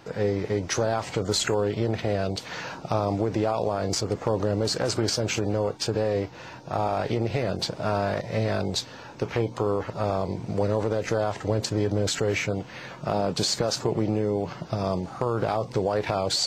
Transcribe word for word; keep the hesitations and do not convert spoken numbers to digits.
A, a draft of the story in hand um, with the outlines of the program as, as we essentially know it today uh, in hand. Uh, and the paper um, went over that draft, went to the administration, uh, discussed what we knew, um, heard out the White House,